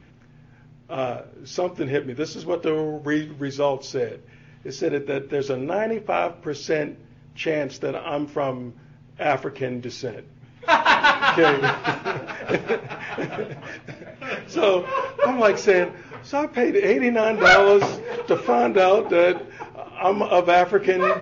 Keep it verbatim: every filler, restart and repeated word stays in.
uh, something hit me. This is what the re- results said. It said that, that there's a ninety-five percent chance that I'm from African descent. Okay. So I'm like saying, so I paid eighty-nine dollars to find out that I'm of African